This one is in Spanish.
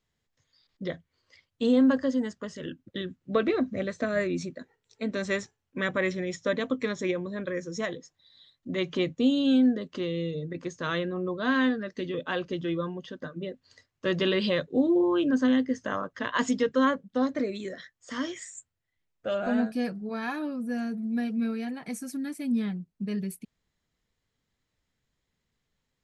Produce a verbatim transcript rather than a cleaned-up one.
Ya. Y en vacaciones, pues él, él volvió, él estaba de visita. Entonces me apareció una historia porque nos seguíamos en redes sociales, de que Tin, de que, de que estaba en un lugar en el que yo, al que yo iba mucho también. Entonces yo le dije, uy, no sabía que estaba acá. Así yo toda, toda atrevida, ¿sabes? Como Toda, que, wow, o sea, me, me voy a la... Eso es una señal del destino.